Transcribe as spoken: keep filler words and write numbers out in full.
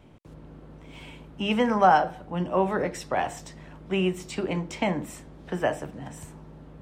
Even love, when overexpressed, leads to intense possessiveness.